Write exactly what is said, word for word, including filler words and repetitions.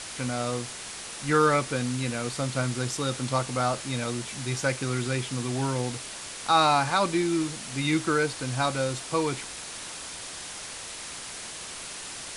of Europe, and, you know, sometimes they slip and talk about, you know, the secularization of the world. Uh, how do the Eucharist and how does poetry